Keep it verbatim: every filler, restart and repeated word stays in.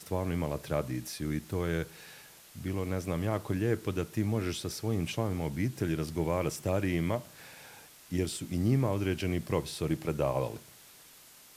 stvarno imala tradiciju i to je bilo, ne znam, jako lijepo da ti možeš sa svojim članovima obitelji razgovarati, starijima, jer su i njima određeni profesori predavali.